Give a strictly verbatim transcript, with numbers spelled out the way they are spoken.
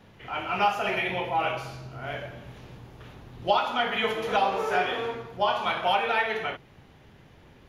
I'm, I'm not selling any more products, all right? Watch my video from two thousand seven. Watch my body language, my